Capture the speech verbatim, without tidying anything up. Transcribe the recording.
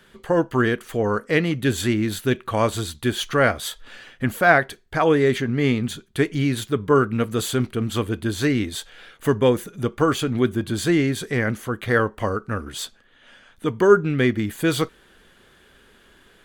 appropriate for any disease that causes distress. In fact, palliation means to ease the burden of the symptoms of a disease, for both the person with the disease and for care partners. The burden may be physical,